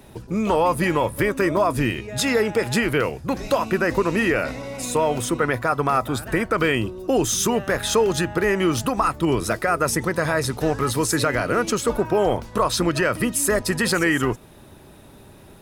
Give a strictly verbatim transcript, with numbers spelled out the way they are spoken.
nove e noventa e nove. Dia imperdível do top da economia. Só o Supermercado Matos tem também o Super Show de Prêmios do Matos. A cada cinquenta reais de compras você já garante o seu cupom. Próximo dia vinte e sete de janeiro.